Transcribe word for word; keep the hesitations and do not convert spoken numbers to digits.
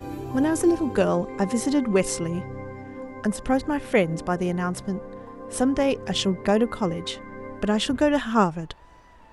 When I was a little girl, I visited Wesley and surprised my friends by the announcement, "Someday I shall go to college, but I shall go to Harvard."